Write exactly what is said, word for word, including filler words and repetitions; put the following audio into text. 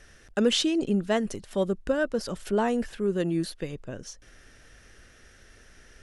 a machine invented for the purpose of flying through the newspapers.